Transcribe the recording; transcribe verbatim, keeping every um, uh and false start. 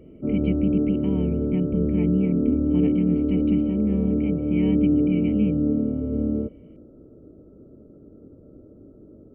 Kerja P D P R dan pengkeranian tu harap jangan stres-stres sangat kan. Sia tengok dia kat Lin.